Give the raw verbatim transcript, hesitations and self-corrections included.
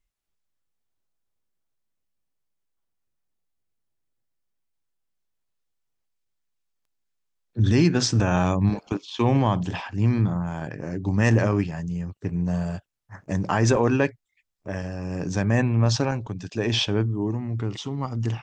ليه بس؟ ده ام كلثوم وعبد الحليم آه، جمال قوي يعني. يمكن آه، أنا عايز اقول لك، آه، زمان مثلا كنت تلاقي الشباب بيقولوا ام كلثوم وعبد